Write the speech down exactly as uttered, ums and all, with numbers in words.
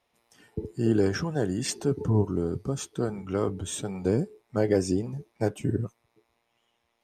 Il est journaliste pour le Boston Globe Sunday Magazine Nature.